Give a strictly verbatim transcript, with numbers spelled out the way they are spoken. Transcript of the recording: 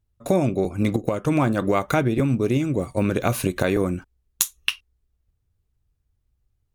Congo nigukwata omwanya gwa kabiri omu buringwa omuri Afrika yoona.